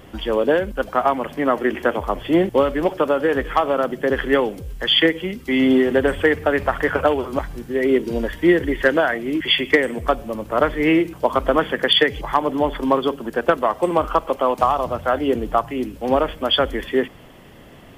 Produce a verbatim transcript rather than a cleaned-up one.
الجولان تبقى امر اثنين ابريل ثلاثة وخمسين، وبمقتضى ذلك حضر بتاريخ اليوم الشاكي في لدى السيد قاضي التحقيق الاول المحكمة الابتدائية بالمنستير لسماعه في الشكاية المقدمة من طرفه. وقد تمسك الشاكي محمد المنصور المرزوقي بتتبع كل من خطط وتعرض فعليا لتعطيل ممارسة نشاطه السياسي